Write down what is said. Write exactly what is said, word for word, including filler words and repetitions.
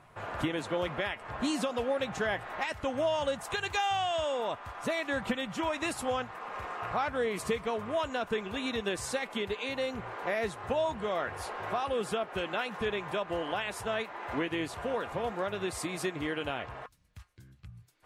Kim is going back. He's on the warning track. At the wall. It's going to go! Xander can enjoy this one. Padres take a one nothing lead in the second inning as Bogaerts follows up the ninth inning double last night with his fourth home run of the season here tonight.